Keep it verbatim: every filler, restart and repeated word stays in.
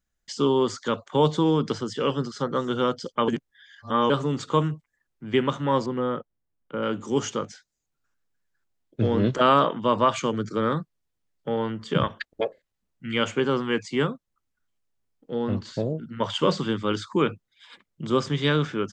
So, es gab Porto, das hat sich auch interessant angehört, aber die äh, wir dachten uns, komm, wir machen mal so eine äh, Großstadt. Und Mhm. da war Warschau mit drin. Und ja, ein Jahr später sind wir jetzt hier und Okay. macht Spaß auf jeden Fall, ist cool. Und so hast du mich hergeführt.